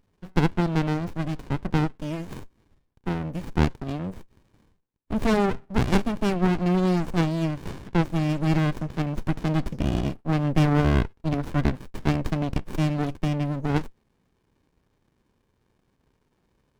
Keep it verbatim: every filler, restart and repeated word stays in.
capabilities or these capabilities um, these platforms. And so I think they weren't nearly as naive as they later sometimes pretended to be when they were, you know, sort of trying to make it seem like they knew the